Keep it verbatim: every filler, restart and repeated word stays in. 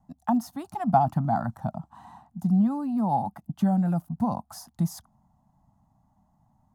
And speaking about America, the New York Journal of Books describes